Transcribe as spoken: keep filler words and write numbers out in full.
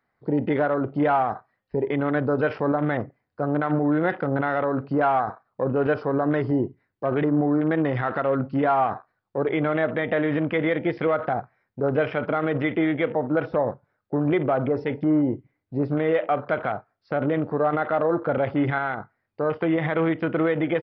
कृति का रोल किया। फिर इन्होंने दो हज़ार सोलह में कंगना मूवी में कंगना का रोल किया और दो हज़ार सोलह में ही पगड़ी मूवी में नेहा का रोल किया। और इन्होंने अपने टेलीविजन करियर की शुरुआत दो हज़ार सत्रह में जी टीवी के पॉपुलर शो कुंडली भाग्य से की, जिसमें ये अब तक सरलीन खुराना का रोल कर रही हैं। दोस्तों, ये है रूही चतुर्वेदी के